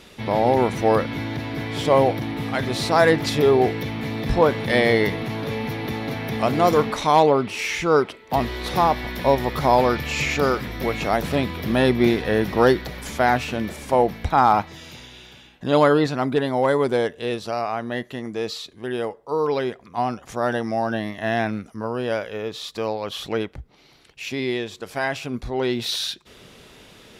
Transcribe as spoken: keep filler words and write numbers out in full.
all over for it. So I decided to put a another collared shirt on top of a collared shirt, which I think may be a great fashion faux pas. And the only reason I'm getting away with it is uh, I'm making this video early on Friday morning and Maria is still asleep. She is the fashion police.